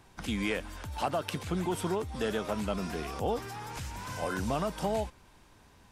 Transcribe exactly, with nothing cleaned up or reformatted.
이 위에 바다 깊은 곳으로 내려간다는데요. 얼마나 더